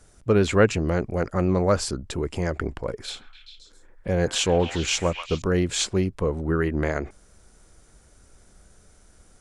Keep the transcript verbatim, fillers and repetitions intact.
but his regiment went unmolested to a camping place, and its soldiers slept the brave sleep of wearied men.